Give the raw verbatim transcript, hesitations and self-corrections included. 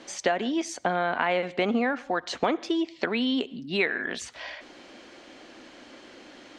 studies. Uh, I have been here for twenty-three years.